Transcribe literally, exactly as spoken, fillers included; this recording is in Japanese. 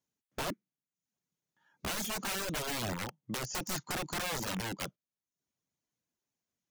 来週火曜土曜の月節袋クローズはどうか。